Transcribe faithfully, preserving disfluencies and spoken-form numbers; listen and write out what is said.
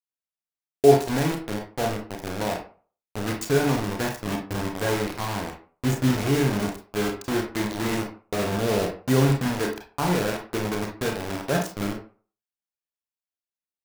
Automation qualities are low. The return on investment can be very high. We've been hearing this for two or three years or more. The only thing that's higher than the return on investment